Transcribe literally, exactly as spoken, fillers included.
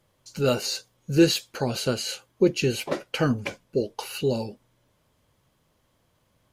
Thus, this process which is termed bulk flow.